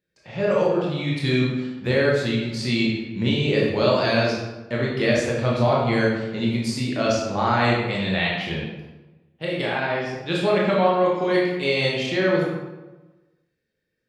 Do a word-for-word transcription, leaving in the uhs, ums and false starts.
Head over to YouTube there so you can see me as well as every guest that comes on here, and you can see us live and in action. Hey guys, just want to come on real quick and share with